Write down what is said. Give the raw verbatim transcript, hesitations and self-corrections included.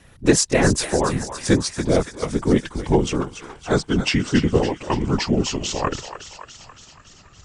This dance form, since the death of the great composer, has been chiefly developed on the virtuoso side.